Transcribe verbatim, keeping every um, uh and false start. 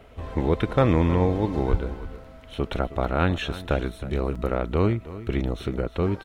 Вот и канун Нового года. С утра пораньше старец с белой бородой принялся готовить